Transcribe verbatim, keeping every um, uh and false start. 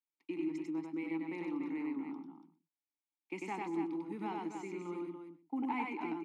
ilmestyvät meidän pellon reunaan. Kesä tuntuu hyvältä silloin, kun äiti